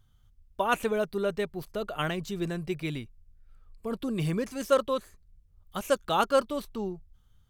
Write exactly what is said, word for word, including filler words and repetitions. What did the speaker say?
पाच वेळा तुला ते पुस्तक आणायची विनंती केली, पण तू नेहमीच विसरतोस. असं का करतोस तू?